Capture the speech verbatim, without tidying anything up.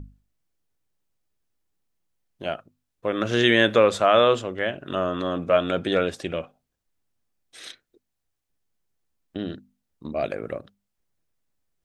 Ya. Pues no sé si viene todos los sábados o qué. No, no, en plan, no he pillado el estilo. Mm, Vale, bro.